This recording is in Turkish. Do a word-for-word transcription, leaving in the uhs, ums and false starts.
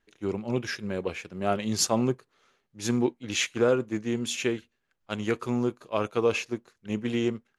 bekliyorum. Onu düşünmeye başladım. Yani insanlık, bizim bu ilişkiler dediğimiz şey, hani yakınlık, arkadaşlık, ne bileyim,